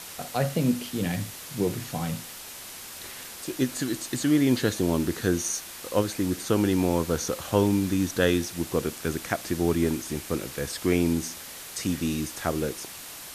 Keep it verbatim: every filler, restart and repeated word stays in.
I think, you know, we'll be fine. So it's, it's it's a really interesting one, because obviously with so many more of us at home these days, we've got a, there's a captive audience in front of their screens, T Vs, tablets.